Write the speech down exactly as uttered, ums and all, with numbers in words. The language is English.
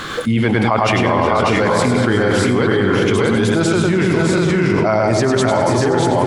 even touching on that, because I've seen creators do it, just business as usual. Uh, is irresponsible.